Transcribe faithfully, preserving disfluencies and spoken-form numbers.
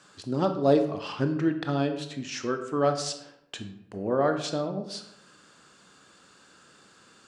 Is not life a hundred times too short for us to bore ourselves?